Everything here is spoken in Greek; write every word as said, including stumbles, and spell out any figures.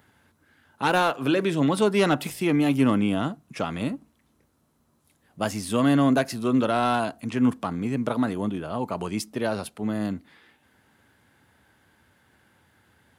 Άρα βλέπεις όμως ότι αναπτύχθηκε μια κοινωνία, τσάμε, βασιζόμενο, εντάξει, τότε τώρα είναι νουρπαμί, δεν πραγματικό του είδα, ο Καποδίστριας, ας πούμε,